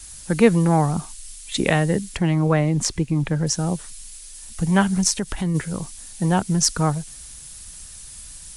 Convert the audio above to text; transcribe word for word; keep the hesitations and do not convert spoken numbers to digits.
Forgive Nora," she added, turning away and speaking to herself, "but not Mister Pendril, and not Miss Garth."